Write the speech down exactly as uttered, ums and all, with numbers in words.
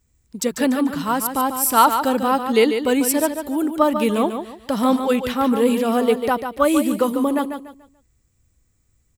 जखन हम घास पात साफ करबाक लेल परिसरक कोन पर गेलहुँ तऽ हम ओहिठाम रहि रहल एकटा पैघ गहुमनक